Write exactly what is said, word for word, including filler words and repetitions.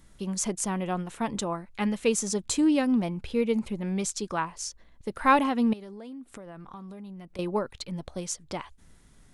had sounded on the front door, and the faces of two young men peered in through the misty glass, the crowd having made a lane for them on learning that they worked in the place of death.